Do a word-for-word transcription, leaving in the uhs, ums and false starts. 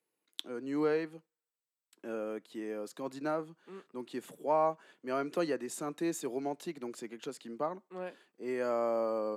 euh, New Wave. Euh, qui est euh, scandinave, mm. donc qui est froid, mais en même temps il y a des synthés, c'est romantique, donc c'est quelque chose qui me parle. Ouais. Et, euh,